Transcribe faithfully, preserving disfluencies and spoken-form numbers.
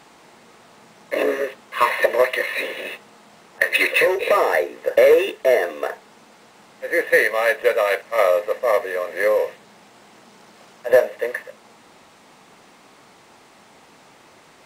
two five A M As you see, my Jedi powers are far beyond yours. I don't think so.